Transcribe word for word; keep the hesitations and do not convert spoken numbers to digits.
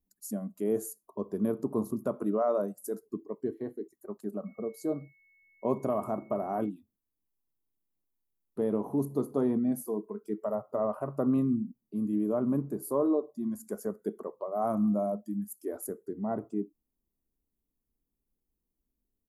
que es o tener tu consulta privada y ser tu propio jefe, que creo que es la mejor opción, o trabajar para alguien. Pero justo estoy en eso, porque para trabajar también individualmente solo, tienes que hacerte propaganda, tienes que hacerte marketing.